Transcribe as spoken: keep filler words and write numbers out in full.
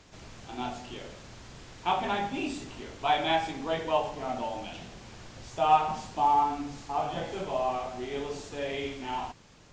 I'm not secure. How can I be secure? By amassing great wealth beyond all measure. Stocks, bonds, objects of art, real estate. Now,